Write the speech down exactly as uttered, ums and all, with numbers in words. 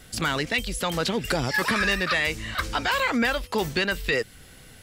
Smiley, thank you so much, oh God, for coming in today. About our medical benefit.